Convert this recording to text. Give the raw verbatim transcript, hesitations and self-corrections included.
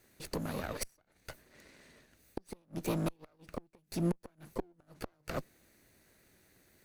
vaihtumalla osaa. Useimmiten meillä oli kuitenkin mukana kuumaa kaakaota.